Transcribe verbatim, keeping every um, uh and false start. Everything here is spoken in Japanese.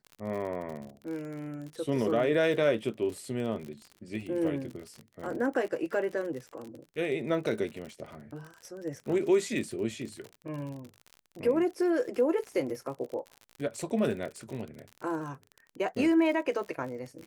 うん。ちょっとそのライライライちょっとおすすめなんで、ぜひ行かれてください。あ、何回か行かれたんですか、もう。え、何回か行きました。はい。あ、そうですか。おい、美味しいですよ、美味しいですよ。うん。行列、行列店ですか、ここ。いや、そこまでない、そこまでない。ああ。いや、有名だけどって感じですね。